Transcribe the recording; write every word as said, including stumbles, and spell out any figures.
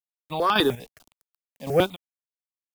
the light of it and went